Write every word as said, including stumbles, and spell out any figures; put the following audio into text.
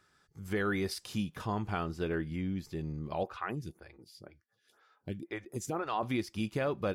various key compounds that are used in all kinds of things. Like, it, it's not an obvious geek out, but